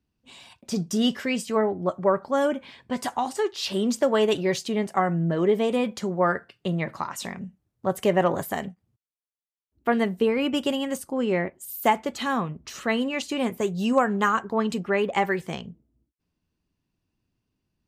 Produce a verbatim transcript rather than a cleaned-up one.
to decrease your workload, but to also change the way that your students are motivated to work in your classroom. Let's give it a listen. From the very beginning of the school year, set the tone. Train your students that you are not going to grade everything.